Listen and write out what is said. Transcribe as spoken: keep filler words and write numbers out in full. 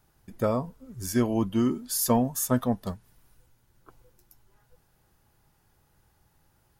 État, zéro deux, cent Saint-Quentin